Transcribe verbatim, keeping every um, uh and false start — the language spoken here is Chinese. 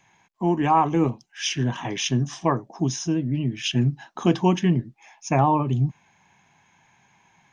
欧律阿勒是海神福尔库斯与女神科托之女，在奥林